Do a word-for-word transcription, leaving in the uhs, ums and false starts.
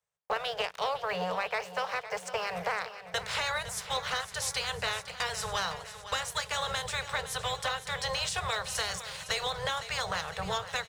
let me get over you, like I still have to stand back. The parents will have to stand back as well. Westlake Elementary Principal Doctor Denisha Murph says they will not be allowed to walk their